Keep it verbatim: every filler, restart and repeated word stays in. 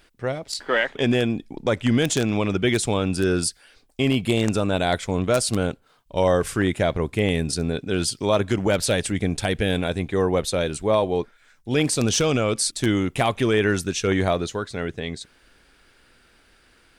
perhaps? Correct. And then, like you mentioned, one of the biggest ones is any gains on that actual investment are free capital gains. And there's a lot of good websites where you can type in, I think your website as well, well, links on the show notes to calculators that show you how this works and everything.